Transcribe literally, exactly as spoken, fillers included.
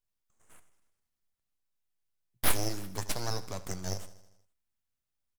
Sí, de hecho no lo platiné.